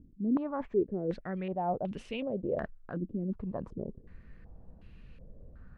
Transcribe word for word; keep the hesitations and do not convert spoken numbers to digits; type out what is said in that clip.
Many of our streetcars are made out of the same idea as a can of condensed milk.